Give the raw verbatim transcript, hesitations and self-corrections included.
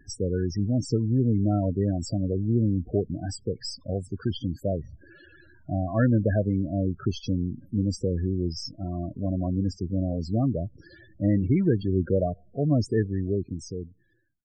that is, he wants to really nail down some of the really important aspects of the Christian faith. Uh, I remember having a Christian minister who was uh, one of my ministers when I was younger, and he regularly got up almost every week and said,